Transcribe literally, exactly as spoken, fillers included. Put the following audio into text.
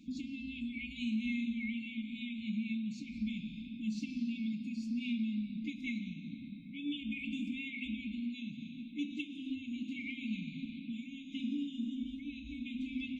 جميع عليه وعلى آله وصحبه وسلم تسليما كثيرا. أما بعد فيا عباد الله اتقوا الله تعالى وراقبوه مراقبة من